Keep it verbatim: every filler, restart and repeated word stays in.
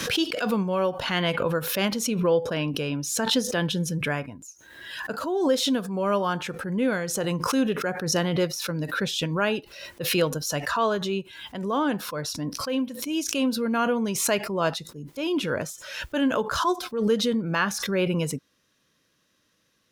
peak of a moral panic over fantasy role-playing games such as Dungeons and Dragons. A coalition of moral entrepreneurs that included representatives from the Christian right, the field of psychology, and law enforcement claimed that these games were not only psychologically dangerous, but an occult religion masquerading as a